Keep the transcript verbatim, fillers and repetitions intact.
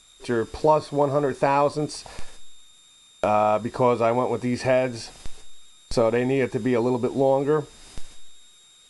Your plus one hundred thousandths uh, because I went with these heads, so they needed to be a little bit longer.